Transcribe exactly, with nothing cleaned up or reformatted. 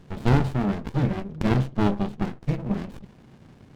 As also included guest vocals by Pete Wentz,